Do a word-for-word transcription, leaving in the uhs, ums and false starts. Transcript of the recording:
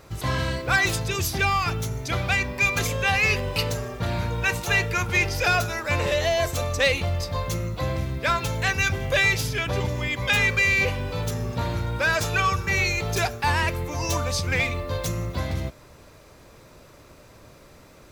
Life's too short to make a mistake. Let's think of each other and hesitate. Young and impatient we may be, there's no need to act foolishly.